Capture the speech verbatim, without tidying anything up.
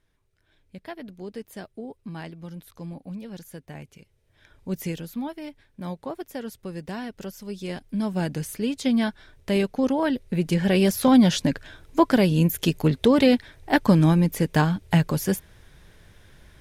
яка відбудеться у Мельбурнському університеті. У цій розмові науковиця розповідає про своє нове дослідження та яку роль відіграє соняшник в українській культурі, економіці та екосистемі.